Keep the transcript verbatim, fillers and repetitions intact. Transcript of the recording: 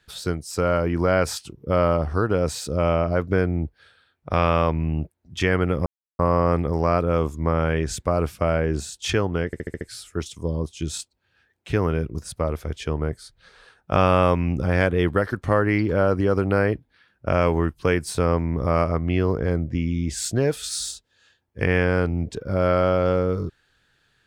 Since uh, you last uh, heard us, uh, I've been um, jamming on a lot of my Spotify's chill mix. First of all, it's just killing it with Spotify chill mix. Um, I had a record party uh, the other night uh, where we played some uh, Emil and the Sniffs, and uh,